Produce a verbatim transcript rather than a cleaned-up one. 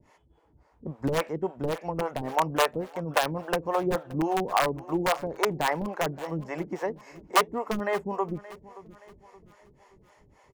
Blake এইটো Blake model diamond Blake হয় কিন্তু ডায়মণ্ড ব্লেক হলো ইয়াত ব্লু আৰু ব্লু আছে এই ডায়মণ্ড কাৰ্ড যোনটো জিলিকিছে এইটোৰ কাৰণে এই ফোনটো